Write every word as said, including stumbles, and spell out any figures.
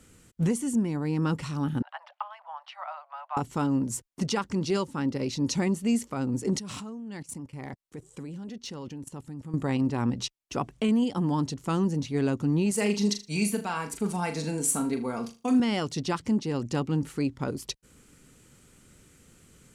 This is Miriam O'Callaghan, and I want your old mobile phones. The Jack and Jill Foundation turns these phones into home nursing care for three hundred children suffering from brain damage. Drop any unwanted phones into your local newsagent, use the bags provided in the Sunday World, or mail to Jack and Jill Dublin Free Post.